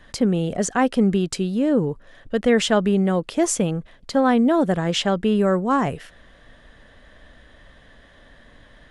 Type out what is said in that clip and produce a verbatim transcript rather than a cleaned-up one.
to me as I can be to you, but there shall be no kissing till I know that I shall be your wife."